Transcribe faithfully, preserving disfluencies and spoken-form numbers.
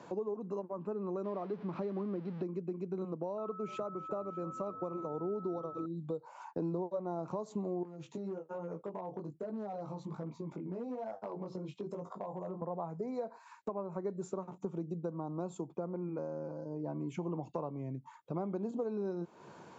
موضوع العروض ده طبعا فعلا الله ينور عليك حاجه مهمه جدا جدا جدا، ان برضه الشعب بتاعنا بينساق ورا العروض وورا اللي هو انا خصم واشتري قطعه واخد الثانيه على خصم خمسين في المية، او مثلا اشتري ثلاث قطع واخد عليهم الرابعه هديه. طبعا الحاجات دي الصراحه بتفرق جدا مع الناس وبتعمل يعني شغل محترم يعني. تمام. بالنسبه لل